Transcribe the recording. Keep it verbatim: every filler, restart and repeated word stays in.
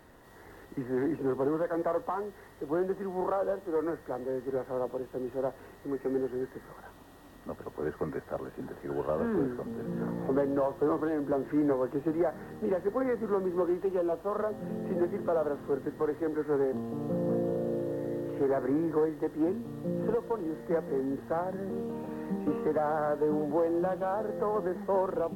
Y si, y si nos ponemos a cantar pan, se pueden decir burradas, pero no es plan de decirlas ahora por esta emisora, y mucho menos en este programa. No, pero puedes contestarle sin decir burradas, mm. puedes contestar. Hombre, no, podemos poner en plan fino, porque sería... Mira, se puede decir lo mismo que dice ella en La Zorra, sin decir palabras fuertes. Por ejemplo, eso de... Si el abrigo es de piel, se lo pone usted a pensar. Si será de un buen lagarto o de zorra